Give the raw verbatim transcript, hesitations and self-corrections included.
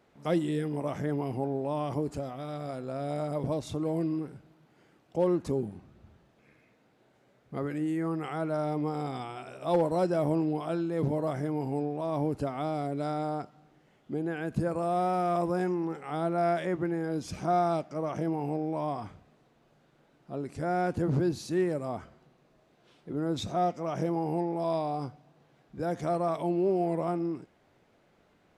القيم رحمه الله تعالى: فصل. قلت: مبني على ما أورده المؤلف رحمه الله تعالى من اعتراض على ابن إسحاق رحمه الله الكاتب في السيرة. ابن إسحاق رحمه الله ذكر أموراً